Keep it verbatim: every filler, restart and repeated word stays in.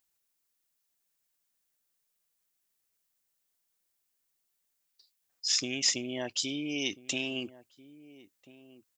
Sim, sim, aqui tem